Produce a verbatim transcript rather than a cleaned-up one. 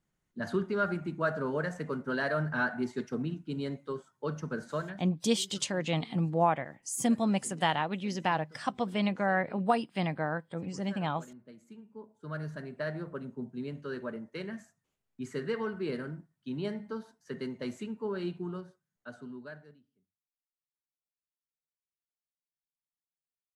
Las últimas veinticuatro horas se controlaron a dieciocho mil quinientas ocho personas. And dish detergent and water. Simple mix of that. I would use about a cup of vinegar, a white vinegar. Don't use anything else. cuarenta y cinco sumarios sanitarios por incumplimiento de cuarentenas y se devolvieron quinientos setenta y cinco vehículos a su lugar de origen.